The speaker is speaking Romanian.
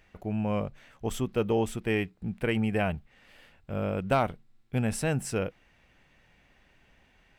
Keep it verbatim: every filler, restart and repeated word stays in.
acum o sută, două sute, trei mii de ani. Dar, în esență,